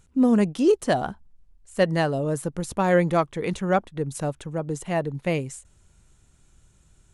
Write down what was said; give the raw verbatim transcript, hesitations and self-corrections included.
Monna Ghita, said Nello as the perspiring doctor interrupted himself to rub his head and face.